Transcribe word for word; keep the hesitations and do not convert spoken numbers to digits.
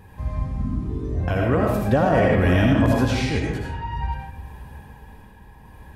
A rough diagram of the ship.